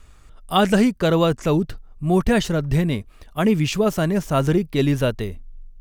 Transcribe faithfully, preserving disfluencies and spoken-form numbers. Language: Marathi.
आजही करवा चौथ मोठ्या श्रद्धेने आणि विश्वासाने साजरी केली जाते.